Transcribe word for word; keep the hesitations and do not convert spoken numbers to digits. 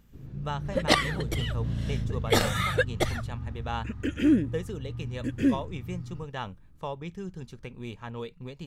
và khai mạc lễ hội truyền thống đền chùa Bà Đốm năm hai nghìn không trăm hai mươi ba. Tới dự lễ kỷ niệm có Ủy viên Trung ương Đảng, Phó Bí thư Thường trực Thành ủy Hà Nội Nguyễn Thị